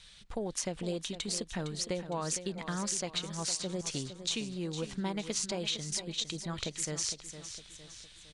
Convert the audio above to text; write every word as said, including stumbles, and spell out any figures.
Reports have led you to suppose there was in our section hostility to you with manifestations which did not exist.